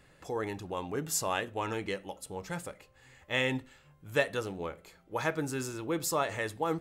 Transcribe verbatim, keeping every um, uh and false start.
pouring into one website, why not get lots more traffic? And that doesn't work. What happens is, is a website has one